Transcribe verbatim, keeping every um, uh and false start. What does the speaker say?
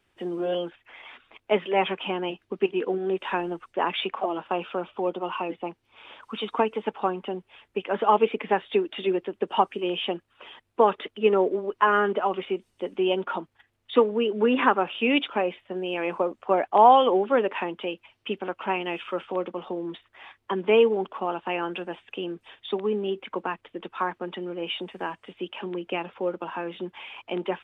and rules is Letterkenny would be the only town that would actually qualify for affordable housing, which is quite disappointing, because obviously because that's to, to do with the, the population, but, you know, and obviously the, the income. So we, we have a huge crisis in the area where, where all over the county people are crying out for affordable homes, and they won't qualify under this scheme. So we need to go back to the department in relation to that to see can we get affordable housing in different